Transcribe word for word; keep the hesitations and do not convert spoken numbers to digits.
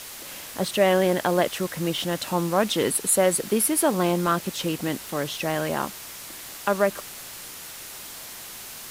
Australian Electoral Commissioner Tom Rogers says this is a landmark achievement for Australia. A rec-